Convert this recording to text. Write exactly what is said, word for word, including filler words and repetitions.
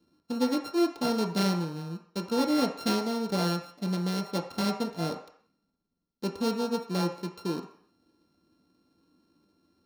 In the ritual Taliban, a glitter of canine glass and a mass of poison oak. The table was laid for two.